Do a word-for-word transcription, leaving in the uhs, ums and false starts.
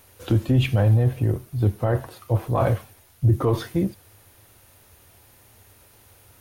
to teach my nephew the facts of life, because he's